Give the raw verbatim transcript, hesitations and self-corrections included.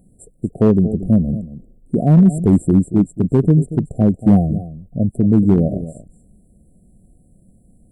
According to Tennant, the only species which the Britons could take young and from the U S